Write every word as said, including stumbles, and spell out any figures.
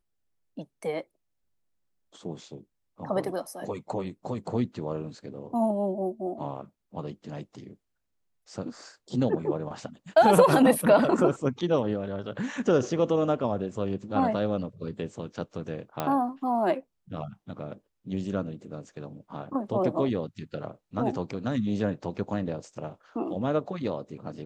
行ってそうそう食べてください。来い来い来い来いって言われるんですけど、あまだ行ってないっていう。昨日も言われましたね。あ、そうなんですか。そうそう、昨日も言われました。ちょっと仕事の仲間でそういう、はい、あの台湾の子がいて、そうチャットで、はい。あ、はい。なんかニュージーランドに行ってたんですけども、はい。はい、東京来いよって言ったら、はい、なんで東京、はい、なんでニュージーランドに東京来ないんだよって言ったら、うん、お前が来いよっていう感じ